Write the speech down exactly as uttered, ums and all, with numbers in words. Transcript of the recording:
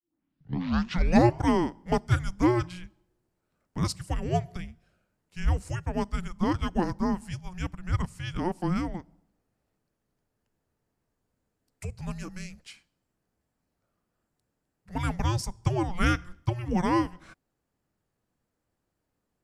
Ô, meu, maternidade. Parece que foi ontem que eu fui para a maternidade aguardar a vinda da minha primeira filha, Rafaela. Tudo na minha mente. Uma lembrança tão alegre, tão memorável.